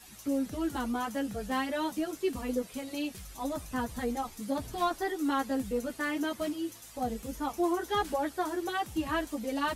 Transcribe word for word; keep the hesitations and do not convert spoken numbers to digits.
Toll टोलमा मादल बजाएर देउसी भैलो खेल्ने अवस्था छैन, जसको असर मादल व्यवसायमा पनि परेको छ। पोहोरका वर्षहरूमा तिहारको बेला